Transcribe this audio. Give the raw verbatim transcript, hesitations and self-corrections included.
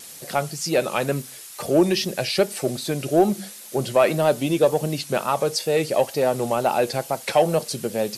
erkrankte sie an einem chronischen Erschöpfungssyndrom und war innerhalb weniger Wochen nicht mehr arbeitsfähig. Auch der normale Alltag war kaum noch zu bewältigen.